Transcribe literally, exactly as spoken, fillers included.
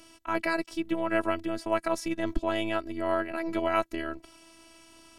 I gotta keep doing whatever I'm doing, so like I'll see them playing out in the yard, and I can go out there and